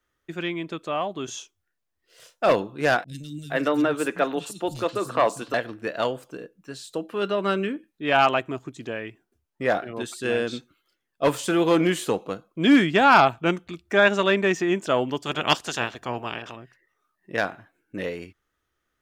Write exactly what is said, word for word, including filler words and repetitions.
in totaal, dus... Oh, ja. En dan hebben we de Kalosse podcast ook gehad. Dus eigenlijk de elfde. Dus stoppen we dan aan nu? Ja, lijkt me een goed idee. Ja, ja dus... Uh, of zullen we gewoon nu stoppen? Nu, ja. Dan krijgen ze alleen deze intro, omdat we erachter zijn gekomen eigenlijk. Ja, nee.